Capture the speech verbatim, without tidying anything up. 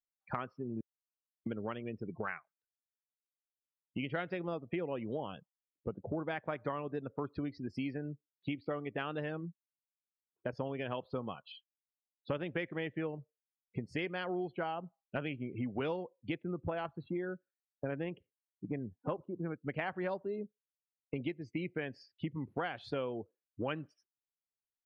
constantly him and running him into the ground. You can try and take him off the field all you want, but the quarterback like Darnold did in the first two weeks of the season, keeps throwing it down to him, that's only going to help so much. So I think Baker Mayfield can save Matt Rule's job. I think he, he will get them to the playoffs this year. And I think he can help keep McCaffrey healthy and get this defense, keep him fresh. So once